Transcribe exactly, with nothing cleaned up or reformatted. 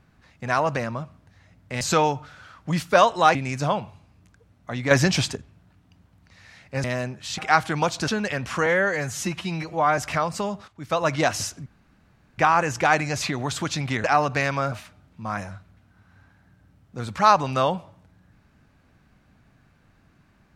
in Alabama. And so we felt like she needs a home. Are you guys interested? And, and she, after much discussion and prayer and seeking wise counsel, we felt like, yes, God is guiding us here. We're switching gears. Alabama, Maya. There's a problem, though.